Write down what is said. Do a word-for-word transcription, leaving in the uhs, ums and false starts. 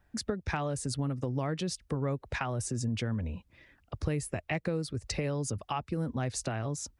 Königsberg Palace is one of the largest Baroque palaces in Germany, a place that echoes with tales of opulent lifestyles,